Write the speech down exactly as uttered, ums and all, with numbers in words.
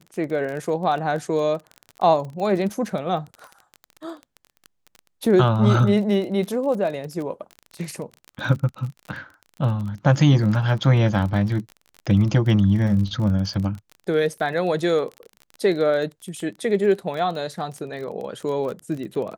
这个人说话，他说哦我已经出城了，就你、啊、你你你之后再联系我吧这种。嗯，那这一种让他作业咋办？就等于丢给你一个人做了是吧？对，反正我就这个就是这个就是同样的，上次那个我说我自己做了，